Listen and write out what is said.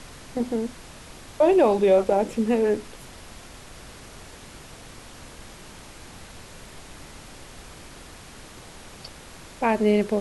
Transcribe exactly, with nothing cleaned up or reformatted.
Hı hı. Öyle oluyor zaten, evet. Ben de Harry